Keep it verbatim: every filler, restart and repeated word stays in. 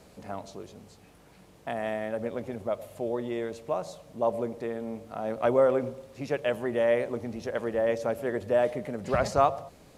in talent solutions. And I've been at LinkedIn for about four years plus. Love LinkedIn. I, I wear a LinkedIn t-shirt every day, LinkedIn t-shirt every day, so I figured today I could kind of dress up